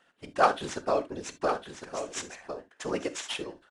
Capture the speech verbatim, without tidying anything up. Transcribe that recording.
He dodges about and his dodges about till he gets chilled.